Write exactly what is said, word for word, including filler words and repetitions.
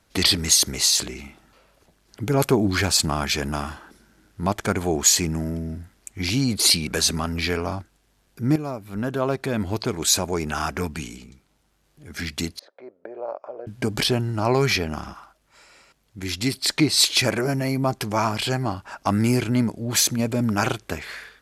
čtyřmi smysly. Byla to úžasná žena, matka dvou synů, žijící bez manžela, mila v nedalekém hotelu Savoy nádobí. Vždycky byla ale dobře naložená. Vždycky s červenejma tvářema a mírným úsměvem na rtech.